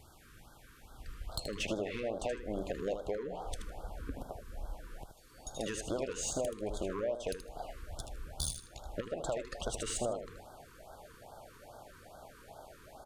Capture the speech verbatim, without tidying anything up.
Once you get a hand tight and you can let go. And just give it a snug with your ratchet. Make them tight, just a snug.